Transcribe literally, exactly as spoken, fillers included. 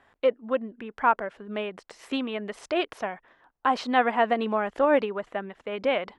It wouldn't be proper for the maids to see me in this state, sir. I should never have any more authority with them if they did.